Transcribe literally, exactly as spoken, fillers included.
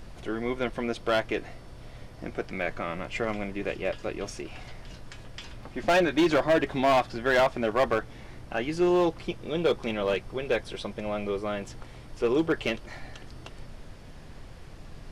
to remove them from this bracket and put them back on. Not sure how I'm going to do that yet, but you'll see. If you find that these are hard to come off, because very often they're rubber, uh, use a little window cleaner like Windex or something along those lines. It's a lubricant.